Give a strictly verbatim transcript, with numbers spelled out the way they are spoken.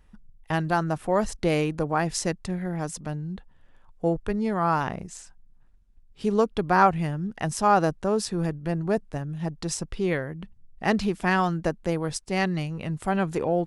And on the fourth day the wife said to her husband, "Open your eyes." He looked about him and saw that those who had been with them had disappeared, and he found that they were standing in front of the old